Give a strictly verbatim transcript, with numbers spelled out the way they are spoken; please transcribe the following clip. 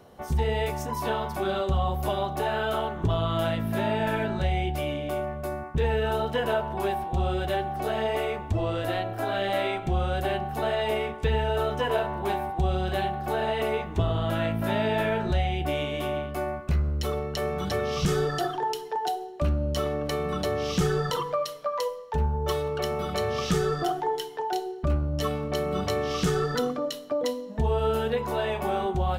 Sticks and stones will all fall down, my fair lady. Build it up with wood and clay, wood and clay, wood and clay. Build it up with wood and clay, my fair lady. Shoot, shoot, shoot, shoot. Wood and clay will watch